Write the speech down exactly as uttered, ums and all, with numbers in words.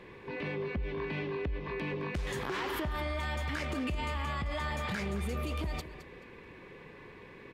I fly like paper, get high like planes. If you catch